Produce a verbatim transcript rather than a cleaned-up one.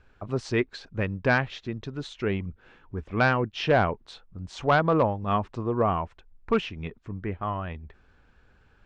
The six then dashed into the stream with loud shouts and swam along after the raft, pushing it from behind.